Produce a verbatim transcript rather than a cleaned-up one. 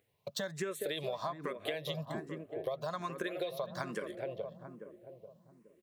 ଆଚାର୍ଯ୍ୟ ଶ୍ରୀ ମହାପ୍ରଜ୍ଞାଜୀଙ୍କୁ ପ୍ରଧାନମନ୍ତ୍ରୀଙ୍କ ଶ୍ରଦ୍ଧାଞ୍ଜଳି।